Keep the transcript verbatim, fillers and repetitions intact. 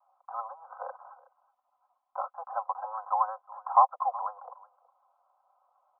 To relieve this, Doctor Templeton resorted to topical bleeding.